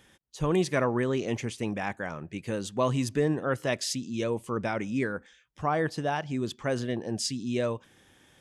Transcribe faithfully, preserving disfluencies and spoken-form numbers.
Tony's got a really interesting background because while he's been EarthX C E O for about a year, prior to that, he was president and C E O